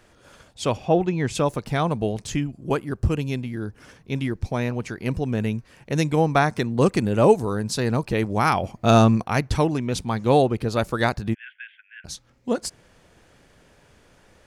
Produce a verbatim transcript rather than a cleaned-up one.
So holding yourself accountable to what you're putting into your into your plan, what you're implementing, and then going back and looking it over and saying, okay, wow, um, I totally missed my goal because I forgot to do this, this, and this. Let's